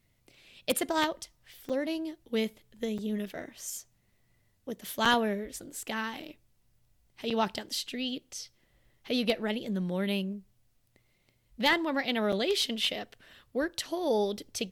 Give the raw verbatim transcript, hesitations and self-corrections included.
It's about flirting with the universe, with the flowers and the sky, how you walk down the street, how you get ready in the morning. Then when we're in a relationship, we're told to